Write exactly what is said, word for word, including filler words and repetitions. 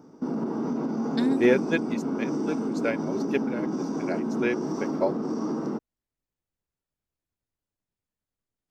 Werden ist männlich und sein ausgeprägtes Vereinsleben bekannt.